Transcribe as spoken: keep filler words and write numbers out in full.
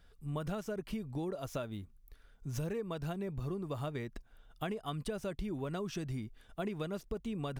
मधासारखी गोड असावी, झरे मधाने भरून वहावेत आणि आमच्यासाठी वनौषधी आणि वनस्पती मध